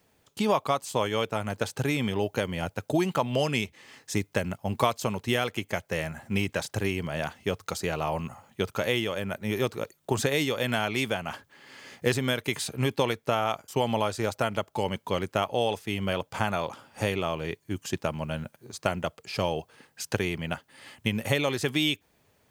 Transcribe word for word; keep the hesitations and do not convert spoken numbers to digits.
kiva katsoa joitain näitä striimilukemia, että kuinka moni sitten on katsonut jälkikäteen niitä striimejä, jotka siellä on, jotka ei ole enää, jotka, kun se ei ole enää livenä. Esimerkiksi nyt oli tämä suomalaisia stand-up-koomikkoja, eli tämä All Female Panel, heillä oli yksi tämmöinen stand-up show striiminä, niin heillä oli se viikko